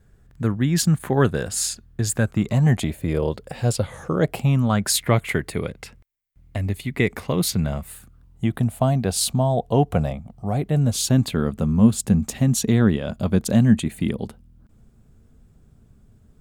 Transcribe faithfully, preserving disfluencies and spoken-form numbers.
The reason for this is that the energy field has a hurricane-like structure to it, and if you get close enough, you can find a small opening right in the center of the most intense area of its energy field.